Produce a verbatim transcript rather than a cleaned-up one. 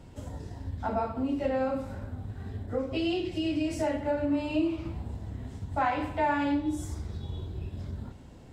अब अपनी तरफ रोटेट कीजिए सर्कल में फाइव टाइम्स।